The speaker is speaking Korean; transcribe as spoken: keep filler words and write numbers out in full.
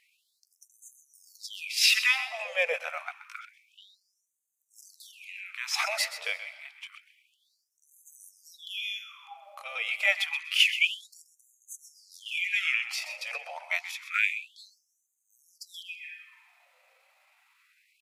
칠 인 국면에 들어간다. 이게 상식적이겠죠. 그 이게 좀 기회의 일치인지는 모르겠지만